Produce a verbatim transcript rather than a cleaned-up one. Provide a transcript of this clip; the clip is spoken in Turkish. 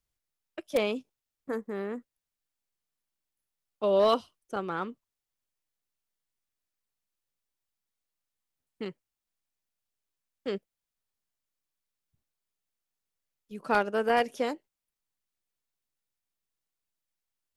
Okey. Hı hı. Oh, tamam. Hı, hı. Yukarıda derken.